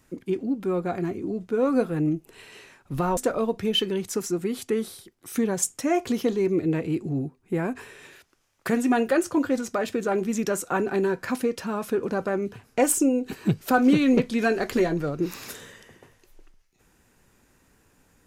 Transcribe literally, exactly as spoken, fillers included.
E U-Bürger, einer E U-Bürgerin. Warum ist der Europäische Gerichtshof so wichtig für das tägliche Leben in der E U? Ja? Können Sie mal ein ganz konkretes Beispiel sagen, wie Sie das an einer Kaffeetafel oder beim Essen Familienmitgliedern erklären würden?